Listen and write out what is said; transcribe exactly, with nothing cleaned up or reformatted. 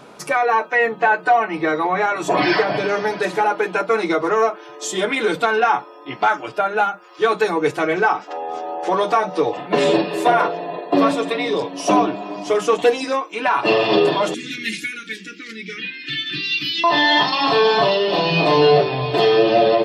Escala pentatónica, como ya nos expliqué anteriormente, escala pentatónica, pero ahora si Emilio está en La y Paco está en La, yo tengo que estar en La. Por lo tanto, Mi, Fa, Fa sostenido, Sol, Sol sostenido y La. Construyo mi escala pentatónica.